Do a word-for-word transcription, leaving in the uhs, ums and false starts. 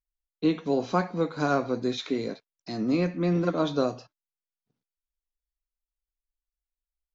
Ik wol fakwurk hawwe diskear en neat minder as dat.